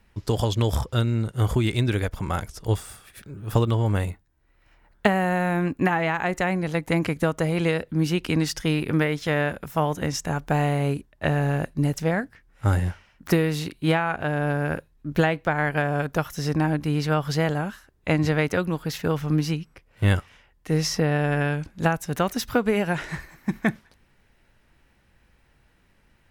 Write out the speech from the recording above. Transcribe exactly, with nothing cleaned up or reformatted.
toch alsnog een, een goede indruk hebt gemaakt? Of valt het nog wel mee? Uh, nou ja, uiteindelijk denk ik dat de hele muziekindustrie een beetje valt en staat bij uh, netwerk. Ah, ja. Dus ja, uh, blijkbaar uh, dachten ze, nou, die is wel gezellig. En ze weet ook nog eens veel van muziek. Ja. Dus uh, laten we dat eens proberen.